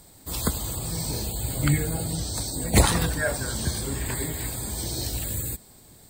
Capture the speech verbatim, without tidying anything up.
You hear that?